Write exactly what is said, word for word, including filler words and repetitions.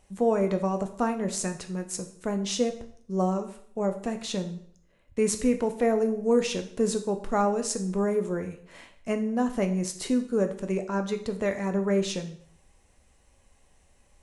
void of all the finer sentiments of friendship, love, or affection. These people fairly worship physical prowess and bravery, and nothing is too good for the object of their adoration.